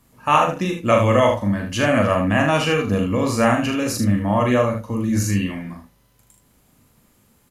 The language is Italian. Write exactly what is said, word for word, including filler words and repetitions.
Hardy lavorò come general manager del Los Angeles Memorial Coliseum.